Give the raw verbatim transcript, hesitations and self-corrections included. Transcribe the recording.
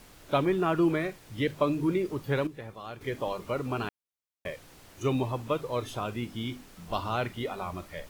तमिलनाडु में ये पंगुनी उथिरम त्यौहार के तौर पर मनाया जाता है, जो मोहब्बत और शादी की बहार की अलामत है।